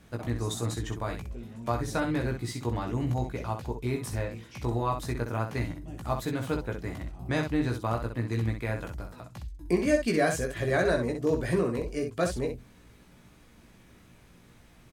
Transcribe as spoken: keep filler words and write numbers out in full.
अपने दोस्तों से छुपाई। पाकिस्तान में अगर किसी को मालूम हो कि आपको एड्स है तो वो आपसे कतराते हैं, आपसे नफरत करते हैं। मैं अपने जज्बात अपने दिल में कैद रखता था। इंडिया की रियासत हरियाणा में दो बहनों ने एक बस में